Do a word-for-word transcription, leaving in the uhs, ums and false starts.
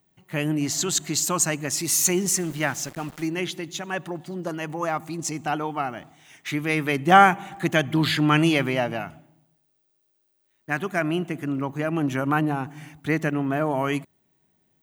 că în Iisus Hristos ai găsit sens în viață, că împlinește cea mai profundă nevoie a ființei tale umane și vei vedea câtă dușmănie vei avea. Mi-aduc aminte când locuiam în Germania, prietenul meu,